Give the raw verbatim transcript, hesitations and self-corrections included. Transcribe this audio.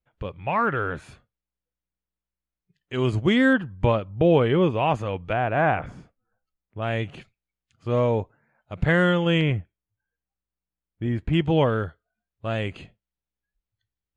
But Martyrs, it was weird, but boy, it was also badass. Like, so apparently these people are like